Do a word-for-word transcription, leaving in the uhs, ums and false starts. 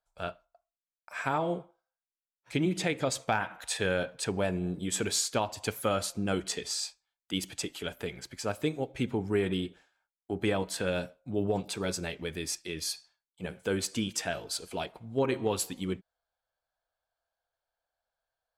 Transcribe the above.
Uh, how can you take us back to, to when you sort of started to first notice these particular things? Because I think what people really will be able to, will want to resonate with is, is, you know, those details of like what it was that you would